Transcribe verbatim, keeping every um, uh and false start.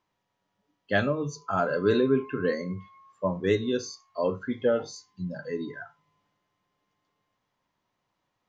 Canoes are available to rent from various outfitters in the area.